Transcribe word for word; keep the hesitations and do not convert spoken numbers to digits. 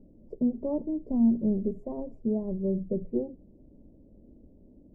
The important town in Bisaltia was the Greek